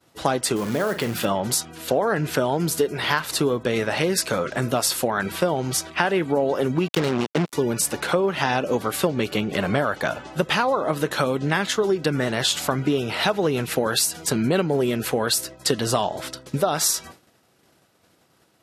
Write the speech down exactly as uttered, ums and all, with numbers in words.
Applied to American films, foreign films didn't have to obey the Hays Code, and thus foreign films had a role in weakening the influence the code had over filmmaking in America. The power of the code naturally diminished from being heavily enforced to minimally enforced to dissolved. Thus,